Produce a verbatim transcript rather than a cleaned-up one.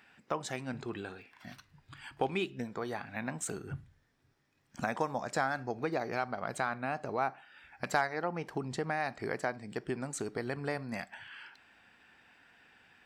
ต้องใช้เงินทุนเลยนะผมมีอีกหนึ่งตัวอย่างนะหนังสือหลายคนบอกอาจารย์ผมก็อยากจะทำแบบอาจารย์นะแต่ว่าอาจารย์ก็ต้องมีทุนใช่ไหมถืออาจารย์ถึงจะพิมพ์หนังสือเป็นเล่มๆเนี่ย